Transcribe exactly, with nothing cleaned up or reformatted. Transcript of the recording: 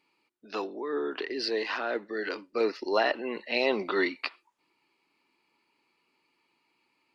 The word is a hybrid of both Latin and Greek.